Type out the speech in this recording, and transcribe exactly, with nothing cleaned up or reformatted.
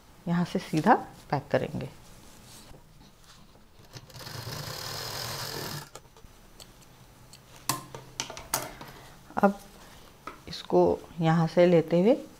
यहाँ से सीधा पैक करेंगे। अब इसको यहाँ से लेते हुए